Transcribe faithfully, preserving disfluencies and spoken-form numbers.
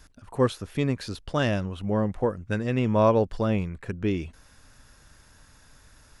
Of course, the Phoenix's plan was more important than any model plane could be.